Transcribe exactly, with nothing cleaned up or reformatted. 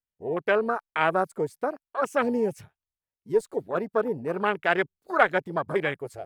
होटलमा आवाजको स्तर असहनीय छ, यसको वरिपरि निर्माण कार्य पुरा गतिमा भइरहेको छ।